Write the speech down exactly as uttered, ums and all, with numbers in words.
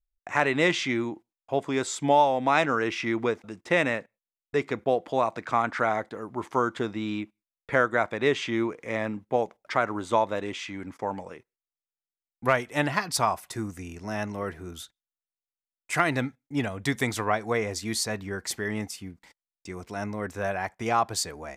had an issue, hopefully a small, minor issue with the tenant, they could both pull out the contract or refer to the paragraph at issue and both try to resolve that issue informally. Right. And hats off to the landlord who's trying to, you know, do things the right way. As you said, your experience, you deal with landlords that act the opposite way.